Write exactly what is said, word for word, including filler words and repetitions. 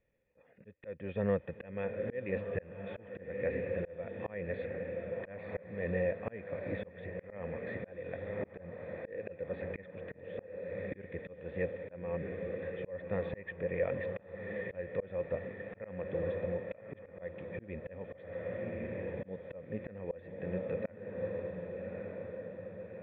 Nyt täytyy sanoa, että tämä veljesten suhteita käsittelevä aines tässä menee aika isoksi draamaksi välillä. Kuten edeltävässä keskustelussa Jyrki totesi, että tämä on suorastaan shakespearianista tai toisaalta draamatullista, mutta yhtä kaikki hyvin tehokasta. Mutta miten haluaisitte nyt tätä